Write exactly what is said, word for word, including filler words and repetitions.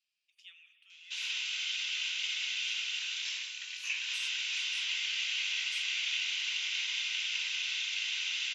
Enfim, é muito isso.